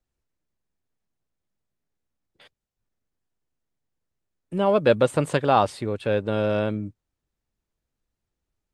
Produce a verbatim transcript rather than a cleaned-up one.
No, vabbè, è abbastanza classico, cioè, ehm,